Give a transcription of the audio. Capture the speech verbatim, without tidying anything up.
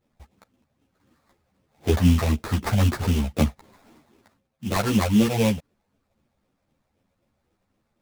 어딘가 불편한 그가 왔다. 나를 만나러 와.